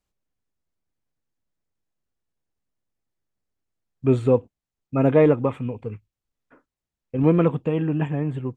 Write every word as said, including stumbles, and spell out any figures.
بالظبط. ما انا جاي لك بقى في النقطه دي. المهم انا كنت قايل له ان احنا ننزل